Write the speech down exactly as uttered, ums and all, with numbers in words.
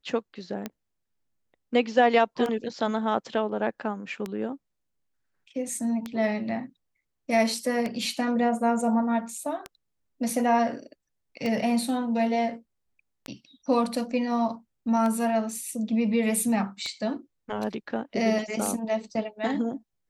Çok güzel. Ne güzel yaptığın ürün sana hatıra olarak kalmış oluyor. Kesinlikle öyle. Ya işte işten biraz daha zaman artsa mesela e, en son böyle Portofino manzarası gibi bir resim yapmıştım. Harika. E, Eline sağlık. Resim Hı defterime. hı.